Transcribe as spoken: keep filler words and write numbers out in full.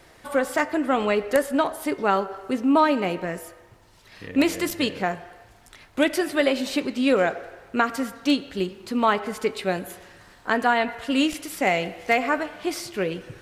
for a second runway does not sit well with my neighbours. Yeah, Mister Yeah, Speaker, yeah. Britain's relationship with Europe matters deeply to my constituents, and I am pleased to say they have a history